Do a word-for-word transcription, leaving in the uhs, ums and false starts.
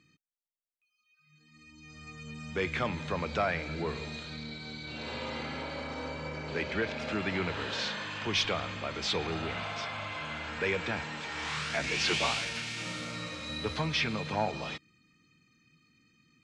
They come from a dying world. They drift through the universe, pushed on by the solar winds. They adapt, and they survive. The function of all life